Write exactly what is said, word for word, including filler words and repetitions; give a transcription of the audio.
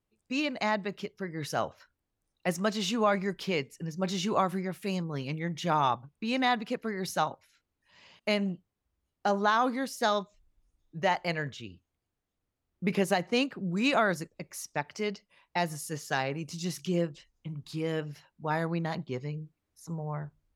be an advocate for yourself as much as you are your kids and as much as you are for your family and your job. Be an advocate for yourself and allow yourself that energy. Because I think we are expected as a society to just give and give. Why are we not giving some more?